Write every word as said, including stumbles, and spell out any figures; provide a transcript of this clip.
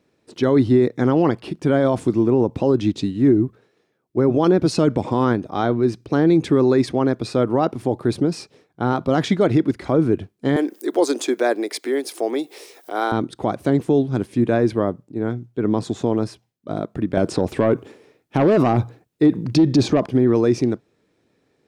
It's Joey here, and I want to kick today off with a little apology to you. We're one episode behind. I was planning to release one episode right before Christmas, uh, but I actually got hit with COVID, and it wasn't too bad an experience for me. Um, I was quite thankful. Had a few days where I, you know, a bit of muscle soreness, uh, pretty bad sore throat. However, it did disrupt me releasing the